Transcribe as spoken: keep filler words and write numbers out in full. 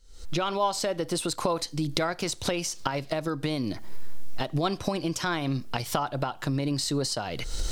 John Wall said that this was, quote, the darkest place I've ever been. At one point in time, I thought about committing suicide.